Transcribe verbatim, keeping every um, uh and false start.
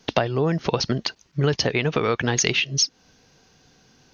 by law enforcement, military and other organizations.